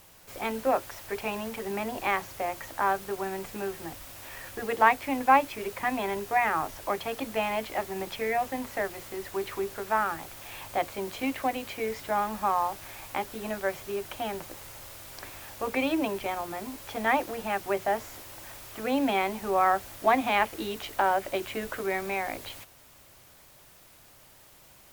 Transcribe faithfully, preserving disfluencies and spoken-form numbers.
and books pertaining to the many aspects of the women's movement. We would like to invite you to come in and browse or take advantage of the materials and services which we provide. That's in two twenty-two Strong Hall at the University of Kansas. Well, good evening, gentlemen. Tonight we have with us three men who are one half each of a two-career marriage.